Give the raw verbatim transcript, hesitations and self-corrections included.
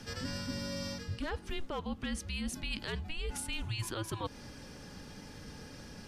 Gap Frame, PowerPress, P S P and P X series are some of